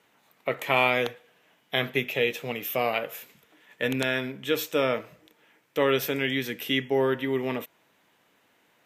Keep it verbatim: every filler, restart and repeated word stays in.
Akai M P K twenty-five. And then just to throw this in there, use a keyboard. You would want to